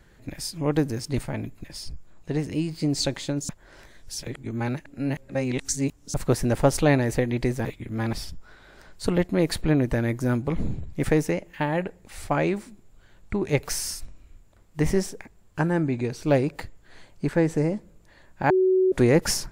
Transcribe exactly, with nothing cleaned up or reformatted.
What is this definiteness? That is each instructions. So you manage the of course in the first line I said it is a manage. So let me explain with an example. If I say add five to x, this is unambiguous. Like if I say add to x,